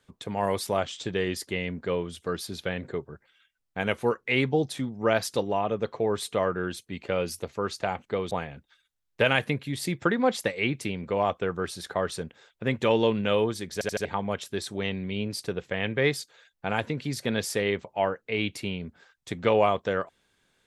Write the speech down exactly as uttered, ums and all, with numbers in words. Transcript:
tomorrow slash today's game goes versus Vancouver. And if we're able to rest a lot of the core starters because the first half goes plan, then I think you see pretty much the A team go out there versus Carson. I think Dolo knows exactly how much this win means to the fan base. And I think he's going to save our A team to go out there